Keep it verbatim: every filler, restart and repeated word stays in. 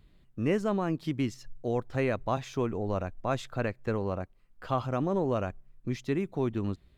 Ne zaman ki biz ortaya başrol olarak, baş karakter olarak, kahraman olarak müşteriyi koyduğumuz